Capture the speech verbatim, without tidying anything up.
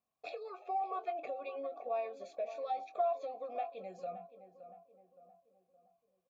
pure form of encoding requires a specialized crossover mechanism.